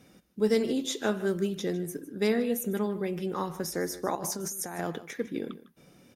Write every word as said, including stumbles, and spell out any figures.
Within each of the legions, various middle-ranking officers were also styled tribune.